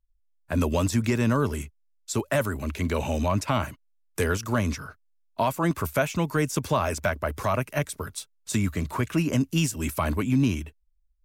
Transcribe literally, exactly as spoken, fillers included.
And the ones who get in early so everyone can go home on time. There's Grainger, offering professional-grade supplies backed by product experts so you can quickly and easily find what you need.